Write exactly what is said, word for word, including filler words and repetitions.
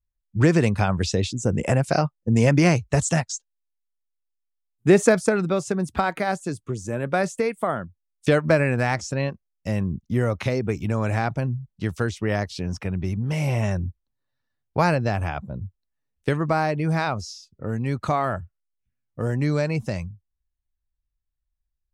riveting conversations on the N F L and the N B A. That's next. This episode of the Bill Simmons Podcast is presented by State Farm. If you've ever been in an accident and you're okay, but you know what happened, your first reaction is going to be, man, why did that happen? If you ever buy a new house or a new car or a new anything,